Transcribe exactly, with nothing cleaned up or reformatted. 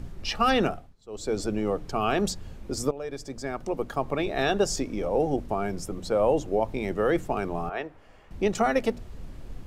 China, so says the New York Times. This is the latest example of a company and a C E O who finds themselves walking a very fine line in trying to get